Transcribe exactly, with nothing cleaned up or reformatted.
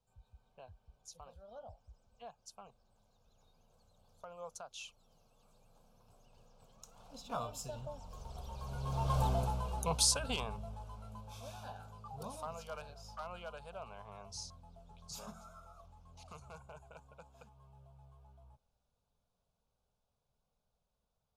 Yeah, it's funny. Because we're little. Yeah, it's funny. Funny little touch. Nice job, Obsidian. Obsidian. Yeah. Well, finally got a hit, finally got a hit on their hands. So.